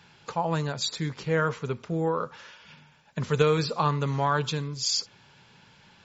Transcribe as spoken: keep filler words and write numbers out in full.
calling us to care for the poor and for those on the margins.